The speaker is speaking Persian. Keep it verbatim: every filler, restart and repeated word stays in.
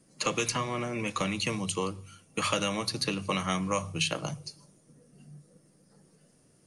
تا بتوانند مکانیک موتور یا خدمات تلفن همراه بشوند.